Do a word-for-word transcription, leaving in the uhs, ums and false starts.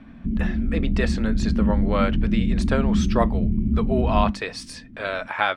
maybe dissonance is the wrong word, but the internal struggle that all artists uh, have